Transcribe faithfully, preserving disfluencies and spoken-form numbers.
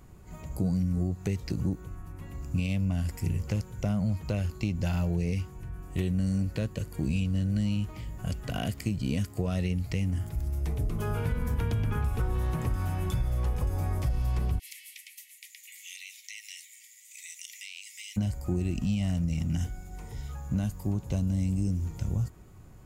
Ku'u petugu ngema kirta taun ta tidawe renung ta takuina nei ataque ya cuarentena. Na kuri iane na nakuta na gunta wa